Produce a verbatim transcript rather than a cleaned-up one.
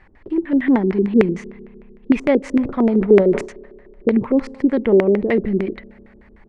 keep her hand in his. He said some kind words, then crossed to the door and opened it.